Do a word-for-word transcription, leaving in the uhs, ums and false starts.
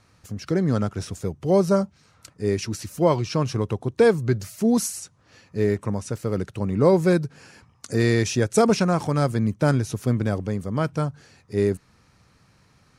שקלים יוענק לסופר פרוזה, שהוא ספרו הראשון של אותו כותב, בדפוס, כלומר ספר אלקטרוני לא עובד, שיצא בשנה האחרונה וניתן לסופרים בני ארבעים ומטה,